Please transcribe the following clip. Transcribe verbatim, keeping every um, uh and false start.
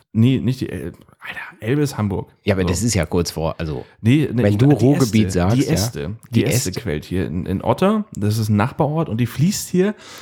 Nee, nicht die Elbe. Alter, Elbe ist Hamburg. Ja, aber so. Das ist ja kurz vor, also nee, nee, wenn du Ruhrgebiet Äste, sagst. Die Äste, ja. die, die Äste, Äste quellt hier in, in Otter, das ist ein Nachbarort und die fließt hier